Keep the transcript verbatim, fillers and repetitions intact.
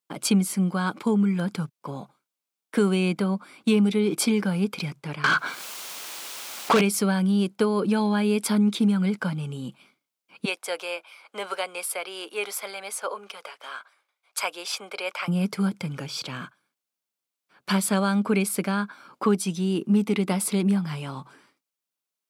짐승과 보물로 돕고 그 외에도 예물을 즐거이 드렸더라. 고레스 왕이 또 여호와의 전 기명을 꺼내니 옛적에 느부갓네살이 예루살렘에서 옮겨다가 자기 신들의 당에 두었던 것이라. 바사 왕 고레스가 고직이 미드르닷을 명하여